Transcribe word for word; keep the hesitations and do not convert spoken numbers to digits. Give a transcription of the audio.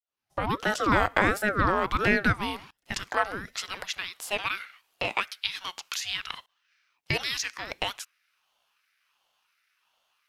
Pravidlo zavolal Donaldovi, řekl mu, že nemožná jít sem, ať i hned přijede. Jiný řekl, ať